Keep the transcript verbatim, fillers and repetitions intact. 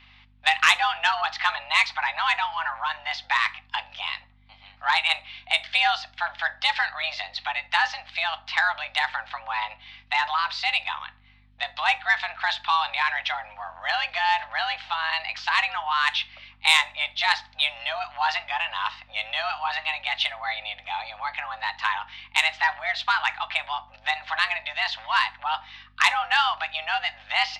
that I don't know what's coming next, but I know I don't want to run this back again. Right, and it feels, for, for different reasons, but it doesn't feel terribly different from when they had Lob City going. That Blake Griffin, Chris Paul, and DeAndre Jordan were really good, really fun, exciting to watch, and it just, you knew it wasn't good enough. You knew it wasn't going to get you to where you need to go. You weren't going to win that title. And it's that weird spot, like, okay, well, then if we're not going to do this, what? Well, I don't know, but you know that this